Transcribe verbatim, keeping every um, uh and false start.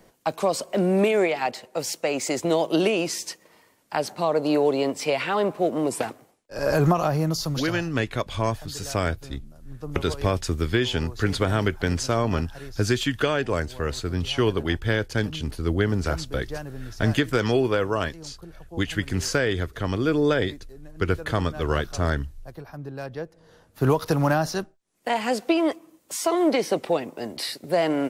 across a myriad of spaces, not least as part of the audience here. How important was that? Women make up half of society, but as part of the vision, Prince Mohammed bin Salman has issued guidelines for us that ensure that we pay attention to the women's aspect and give them all their rights, which we can say have come a little late, but have come at the right time. There has been some disappointment then